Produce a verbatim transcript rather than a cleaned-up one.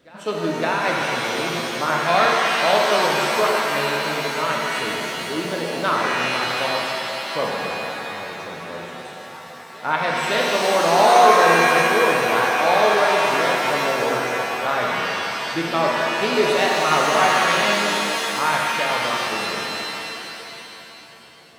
So who guides me, my heart also instructs me in the night season, even at night when my thoughts trouble me. I have set the Lord always before me. I always let the Lord guide me. Because he is at my right hand, I shall not be moved.